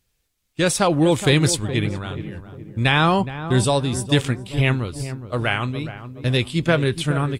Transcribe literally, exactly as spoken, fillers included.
Guess how world Guess famous how world we're getting around here. Now, now, there's all these different cameras around me, and they keep having to turn on the